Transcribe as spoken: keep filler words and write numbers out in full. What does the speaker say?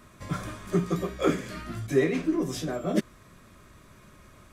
デリークローズしなあかん。